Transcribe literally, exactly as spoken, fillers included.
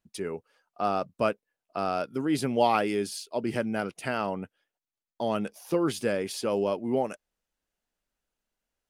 to. Uh, but uh, the reason why is I'll be heading out of town on Thursday, so uh, we won't